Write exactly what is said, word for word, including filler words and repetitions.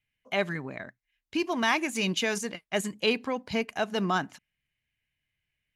everywhere. People magazine chose it as an April pick of the month.